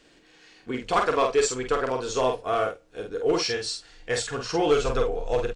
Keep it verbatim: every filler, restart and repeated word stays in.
We talked about this when we talk about dissolve uh, the oceans as controllers of the of the